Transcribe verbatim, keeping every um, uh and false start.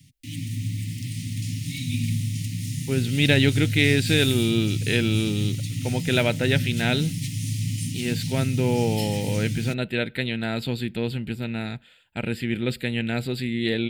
Pues mira, yo creo que es el, el, como que la batalla final y es cuando empiezan a tirar cañonazos y todos empiezan a, a recibir los cañonazos y él